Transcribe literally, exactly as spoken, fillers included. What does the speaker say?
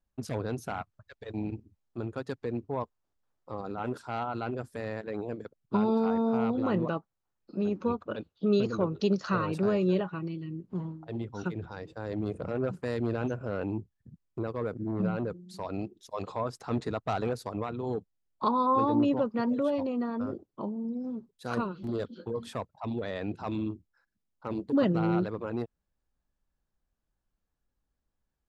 ชั้นสองชั้นสามก็จะเป็นมันก็จะเป็นพวกเอ่อร้านค้าร้านกาแฟอะไรเงี้ยแบบอ๋อร้านขายภาพร้านวาดเหมือนแบบมีมันมันพวกมันมีขอมันจะมันงกินเออขายด้ใช่ใช่วยอย่างนี้เหรอคะในนั้นอ๋อใช่มีของค่ะกินขายใช่มีร้านกาแฟมีร้านอาหารแล้วก็แบบมีอืร้านแบบสอนมสอนคอร์สทำศิลปะแล้วก็สอนวาดรูปอ๋อมันจะมีพวกมีแบบนั้นด้วยเวิร์กช็อปในนั้นอ่าอ๋อใช่ค่ะมีแบบเวิร์กช็อปทำแหวนทำทำตุ๊เหมือน กตาอะไรประมาณนี้